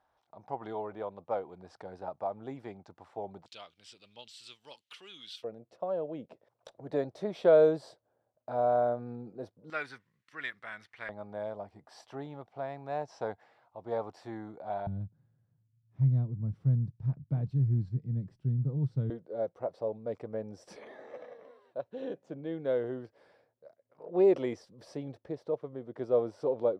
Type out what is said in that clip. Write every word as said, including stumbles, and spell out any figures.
I'm probably already on the boat when this goes out, but I'm leaving to perform with the Darkness at the Monsters of Rock cruise for an entire week. We're doing two shows. Um, there's loads of brilliant bands playing on there, like Extreme are playing there, so I'll be able to uh, hang out with my friend Pat Badger, who's in Extreme, but also uh, perhaps I'll make amends to, to Nuno, who's weirdly seemed pissed off at me because I was sort of like